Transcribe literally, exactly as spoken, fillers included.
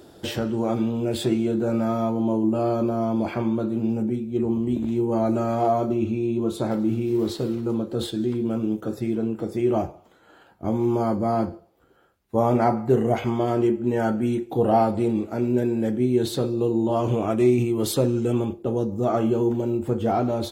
अशहदु अन्न सय्यदना व मौलाना मुहम्मदिन नबिय्यिल उम्मी व अला आलिहि व सहबिहि व सल्लम तस्लीमन कसीरन कसीरा। अम्मा बाद फ़अन अब्दुर्रहमान इब्न अबी कुरादिन अन्न नबी सल्लल्लाहु अलैहि वसल्लम तवद्दअ यौमन फजअल